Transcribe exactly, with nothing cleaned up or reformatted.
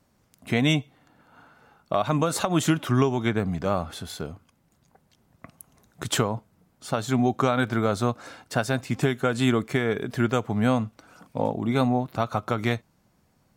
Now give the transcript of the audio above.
괜히 한번 사무실을 둘러보게 됩니다 하셨어요. 그쵸? 사실은 뭐 그 안에 들어가서 자세한 디테일까지 이렇게 들여다보면 어, 우리가 뭐 다 각각의